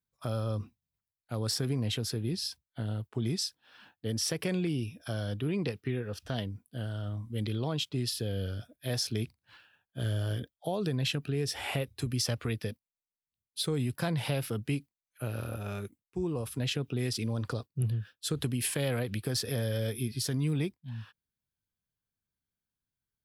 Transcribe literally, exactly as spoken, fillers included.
uh, I was serving National Service, uh, police. Then secondly, uh, during that period of time, uh, when they launched this uh, S-League, uh, all the national players had to be separated. So you can't have a big uh, pool of national players in one club. Mm-hmm. So to be fair, right, because uh, it is a new league, mm.